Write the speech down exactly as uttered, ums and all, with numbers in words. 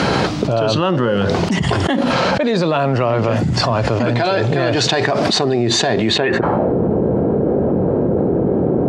So um, it's a Land Rover. It is a Land Rover type of engine. Can I, can yes. I just take up something you said? You said it's a